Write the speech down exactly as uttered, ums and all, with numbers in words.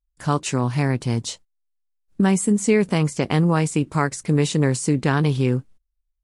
Cultural heritage. My sincere thanks to N Y C Parks Commissioner Sue Donahue,